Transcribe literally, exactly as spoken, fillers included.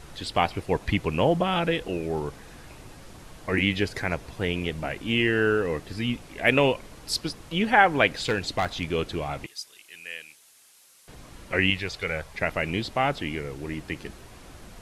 to spots before people know about it, or are you just kind of playing it by ear? Or because I know you have like certain spots you go to, obviously, and then are you just gonna try to find new spots, or are you gonna? What are you thinking?